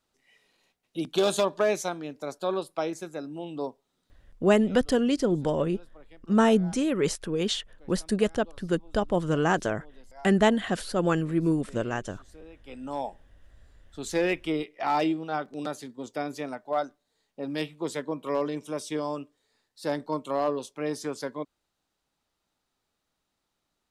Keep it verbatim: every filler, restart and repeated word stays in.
Y qué sorpresa, mientras todos los países del mundo. When but a little boy, my dearest wish was to get up to the top of the ladder and then have someone remove the ladder. Sucede que no. Sucede que hay una, una circunstancia en la cual en México se ha controlado la inflación, se han controlado los precios, se ha controlado